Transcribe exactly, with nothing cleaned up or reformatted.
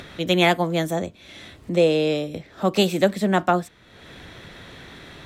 Y tenía la confianza de, de ok, si tengo que hacer una pausa.